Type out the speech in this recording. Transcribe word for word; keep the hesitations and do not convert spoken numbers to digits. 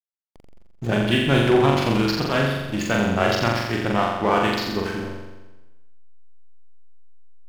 Sein Gegner Johann von Österreich ließ seinen Leichnam später nach Guadix überführen.